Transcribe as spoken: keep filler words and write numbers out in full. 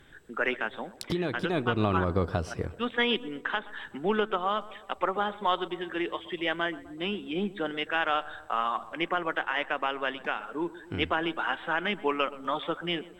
गरेका छौं। किन किन गर्न लाउनु भएको खास यो चाहिँ खास मूलतः प्रवासमा अझ विशेष गरी अस्ट्रेलियामा नै यही जन्मेका र नेपालबाट आएका बालबालिकाहरू नेपाली भाषा नै बोल्न नसक्ने